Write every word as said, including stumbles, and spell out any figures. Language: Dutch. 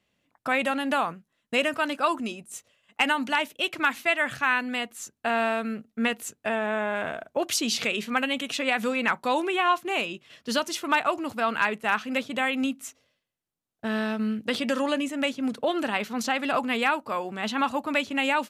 Kan je dan en dan? Nee, dan kan ik ook niet. En dan blijf ik maar verder gaan met, um, met uh, opties geven. Maar dan denk ik zo, ja, wil je nou komen, ja of nee? Dus dat is voor mij ook nog wel een uitdaging. Dat je daar niet... Um, dat je de rollen niet een beetje moet omdrijven. Want zij willen ook naar jou komen. En zij mag ook een beetje naar jou